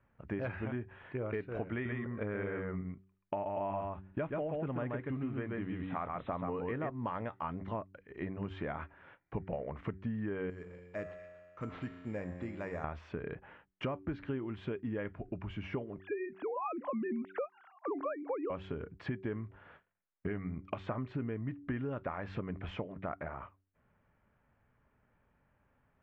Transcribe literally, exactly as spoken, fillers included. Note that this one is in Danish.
Og det er ja, selvfølgelig det er også et problem. Øh, og jeg forestiller mig ikke, at du nødvendigvis har det på samme måde, eller mange andre end hos jer på Borgen. Fordi øh, at konflikten er en del af jeres øh, jobbeskrivelse. I er på opposition til andre mennesker, og også øh, til dem. Øhm, og samtidig med mit billede af dig som en person, der er